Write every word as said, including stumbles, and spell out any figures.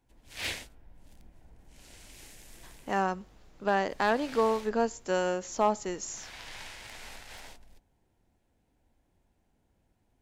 Yeah, but I only go because the sauce is